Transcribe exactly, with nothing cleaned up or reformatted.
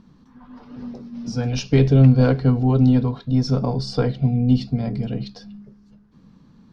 Seine späteren Werke wurden jedoch dieser Auszeichnung nicht mehr gerecht.